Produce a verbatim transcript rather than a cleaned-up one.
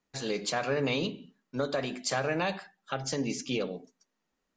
Ikasle txarrenei notarik txarrenak jartzen dizkiegu.